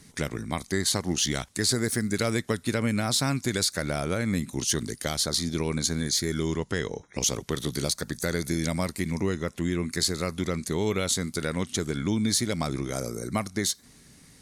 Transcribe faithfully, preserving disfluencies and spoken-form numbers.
declaró el martes a Rusia que se defenderá de cualquier amenaza ante la escalada en la incursión de cazas y drones en el cielo europeo. Los aeropuertos de las capitales de Dinamarca y Noruega tuvieron que cerrar durante horas entre la noche del lunes y la madrugada del martes,